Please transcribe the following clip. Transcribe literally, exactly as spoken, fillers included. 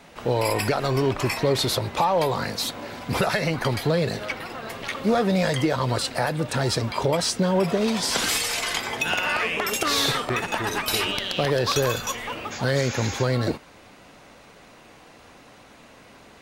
or gotten a little too close to some power lines, but I ain't complaining. You have any idea how much advertising costs nowadays? Like I said, I ain't complaining.